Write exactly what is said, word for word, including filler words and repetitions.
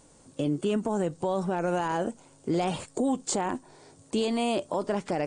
en tiempos de posverdad, la escucha tiene otras características.